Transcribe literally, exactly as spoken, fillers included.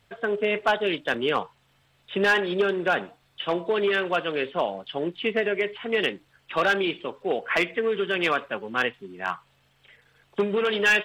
상태에 빠져 있다며 지난 이 년간 정권 이양 과정에서 정치 세력의 참여는 결함이 있었고 갈등을 조장해왔다고 말했습니다. 군부는 이날